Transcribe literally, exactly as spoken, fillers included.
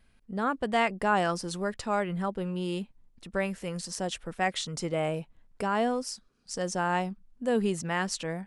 Not but that Giles has worked hard in helping me to bring things to such perfection today. Giles, says I, though he's master,